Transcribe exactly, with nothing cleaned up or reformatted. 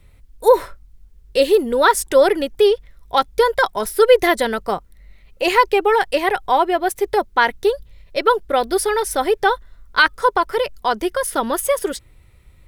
ଉଃ, ଏହି ନୂଆ ଷ୍ଟୋର୍ ନୀତି ଅତ୍ୟନ୍ତ ଅସୁବିଧାଜନକ। ଏହା କେବଳ ଏହାର ଅବ୍ୟବସ୍ଥିତ ପାର୍କିଂ ଏବଂ ପ୍ରଦୂଷଣ ସହିତ ଆଖପାଖରେ ଅଧିକ ସମସ୍ୟା ସୃଷ୍ଟି